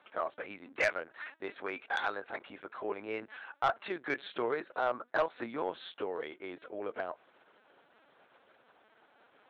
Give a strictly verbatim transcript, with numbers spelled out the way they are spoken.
podcast, but he's in Devon this week. Alan, thank you for calling in. Uh, two good stories. Um, Elsa, your story is all about